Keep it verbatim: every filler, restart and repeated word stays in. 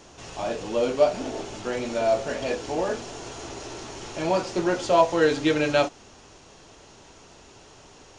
I'll hit the load button, bringing the print head forward. And once the R I P software is given enough